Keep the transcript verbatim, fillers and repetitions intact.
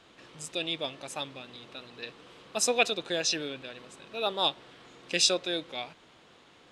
ずっとにばんかさんばんにいたので、まあ、そこがちょっと悔しい部分ではありますね。ただまあ決勝というか